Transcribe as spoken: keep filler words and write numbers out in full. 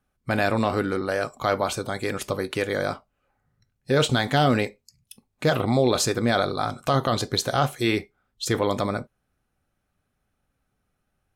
menee runohyllylle ja kaivaa jotain kiinnostavia kirjoja. Ja jos näin käy, niin kerro mulle siitä mielellään. takakansi piste fi sivulla on tämmöinen